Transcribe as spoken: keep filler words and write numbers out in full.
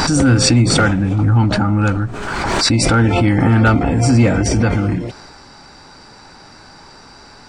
This is the city you started in, your hometown, whatever. So you started here, and um, this is, yeah, this is definitely